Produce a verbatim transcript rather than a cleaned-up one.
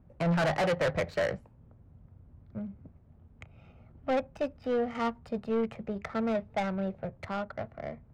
and how to edit their pictures. What did you have to do to become a family photographer?